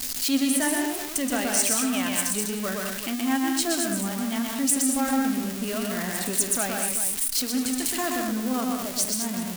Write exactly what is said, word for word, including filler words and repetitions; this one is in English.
She decided to buy a strong ass to do the work, and having chosen one, after some bargaining with the owner as to its price, she went to the cupboard in the wall to fetch the money.